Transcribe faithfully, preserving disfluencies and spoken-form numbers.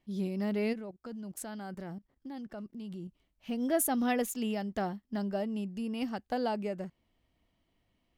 ಏನರೇ ರೊಕ್ಕದ್ ನುಕ್ಸಾನ್ ಆದ್ರ ನನ್ ಕಂಪ್ನಿಗಿ ಹೆಂಗ ಸಂಭಾಳಸ್ಲಿ ಅಂತ ನಂಗ ನಿದ್ದಿನೇ ಹತ್ತಲ್ಲಾಗ್ಯಾದ.